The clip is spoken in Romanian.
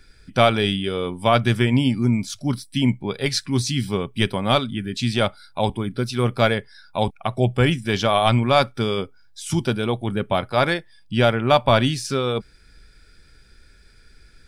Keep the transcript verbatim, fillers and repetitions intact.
Italei va deveni în scurt timp exclusiv pietonal. E decizia autorităților care au acoperit deja, anulat sute de locuri de parcare, iar la Paris